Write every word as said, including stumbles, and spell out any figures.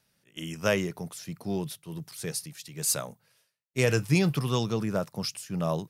a ideia com que se ficou de todo o processo de investigação era, dentro da legalidade constitucional,